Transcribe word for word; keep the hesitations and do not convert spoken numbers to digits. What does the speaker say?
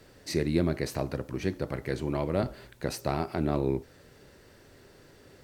Seria amb aquest altre projecte, perquè és una obra que està en el